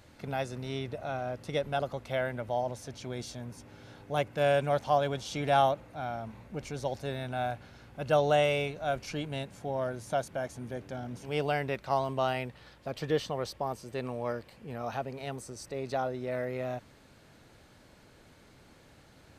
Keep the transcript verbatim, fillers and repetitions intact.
Recognize the need uh, to get medical care into volatile situations, like the North Hollywood shootout, um, which resulted in a, a delay of treatment for the suspects and victims. We learned at Columbine that traditional responses didn't work, you know, having ambulances stage out of the area.